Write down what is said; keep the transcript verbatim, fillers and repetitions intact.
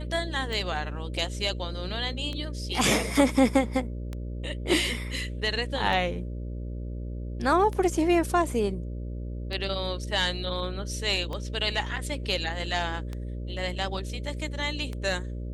cuentan las de barro que hacía cuando uno era niño, sí. De resto no. Ay. No, pero sí es bien fácil. Pero, o sea, no, no sé. vos- Pero la haces que las de la, la de las bolsitas que traen listas.